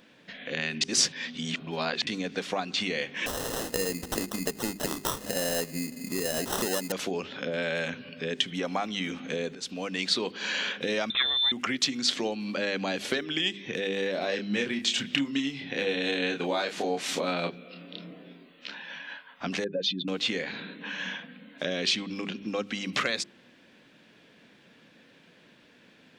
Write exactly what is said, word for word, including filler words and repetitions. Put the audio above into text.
And this he was sitting at the front here and taking the pulpit. Uh, yeah, it's so wonderful uh, uh, to be among you uh, this morning. So uh, I'm greetings from uh, my family. Uh, I'm married to Tumi, uh, the wife of. Uh, I'm glad that she's not here. Uh, she would not, not be impressed.